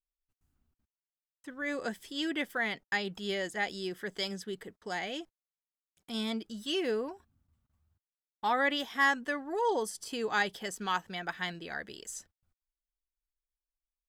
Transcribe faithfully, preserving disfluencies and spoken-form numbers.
threw a few different ideas at you for things we could play, and you already had the rules to I Kiss Mothman Behind the R Bs.